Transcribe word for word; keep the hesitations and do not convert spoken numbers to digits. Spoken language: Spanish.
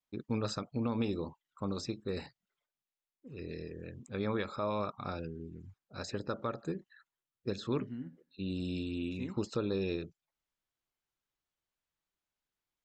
unos, am- un amigo, conocí que eh, habíamos viajado al- a cierta parte del sur Ujú. y Sí. justo le,